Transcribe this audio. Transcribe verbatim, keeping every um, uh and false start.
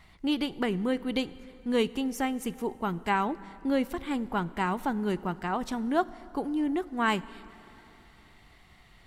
Nghị định bảy mươi quy định, người kinh doanh dịch vụ quảng cáo, người phát hành quảng cáo và người quảng cáo ở trong nước cũng như nước ngoài